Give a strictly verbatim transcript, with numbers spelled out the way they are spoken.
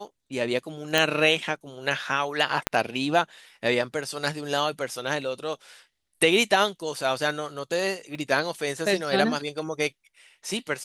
y había como una reja, como una jaula hasta arriba. Habían personas de un lado y personas del otro. Te gritaban cosas, o sea, no, no te gritaban ofensas, sino era Personas. más bien como que, sí,